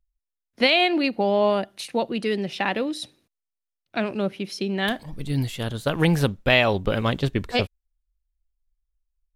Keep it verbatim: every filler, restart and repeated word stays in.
Then we watched What We Do in the Shadows. I don't know if you've seen that. What We Do in the Shadows. That rings a bell, but it might just be because it,